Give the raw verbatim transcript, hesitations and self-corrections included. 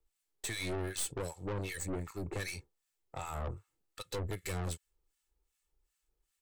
two years. Well, one year if you include Kenny. Um, but they're good guys.